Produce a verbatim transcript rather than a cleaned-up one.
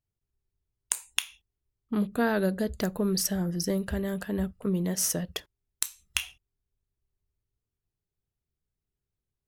mukaaga gattako musanvu zenkanankana kkumi na ssatu.